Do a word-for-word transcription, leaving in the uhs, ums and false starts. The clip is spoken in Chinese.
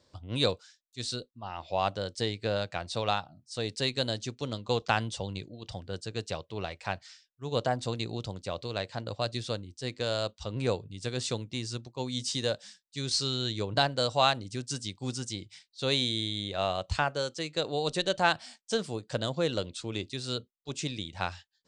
朋友，就是马华的这个感受啦。所以这个呢就不能够单从你巫统的这个角度来看。如果单从你巫统角度来看的话，就说你这个朋友，你这个兄弟是不够义气的，就是有难的话你就自己顾自己。所以呃，他的这个我我觉得他政府可能会冷处理，就是不去理他。